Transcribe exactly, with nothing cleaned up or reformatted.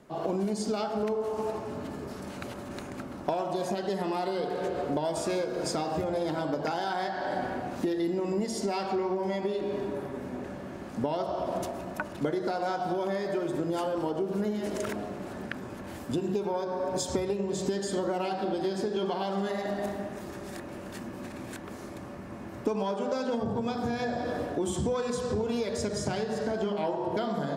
उन्नीस लाख लोग। और जैसा कि हमारे बहुत से साथियों ने यहाँ बताया है कि इन उन्नीस लाख लोगों में भी बहुत बड़ी तादाद वो है जो इस दुनिया में मौजूद नहीं है, जिनके बहुत स्पेलिंग मिस्टेक्स वगैरह की वजह से जो बाहर हुए हैं। तो मौजूदा जो हुकूमत है उसको इस पूरी एक्सरसाइज का जो आउटकम है